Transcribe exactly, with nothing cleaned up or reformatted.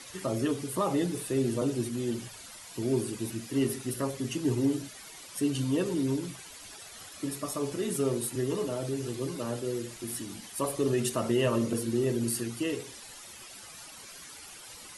de fazer o que o Flamengo fez lá em dois mil e doze, dois mil e treze, que eles estavam com um time ruim, sem dinheiro nenhum. Eles passaram três anos ganhando nada, jogando nada, assim, só ficando meio de tabela em brasileiro, não sei o quê.